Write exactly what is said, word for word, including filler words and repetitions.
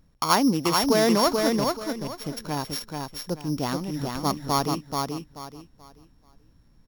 I'm neither square nor square nor crooked, said Scraps, looking down at her plump body.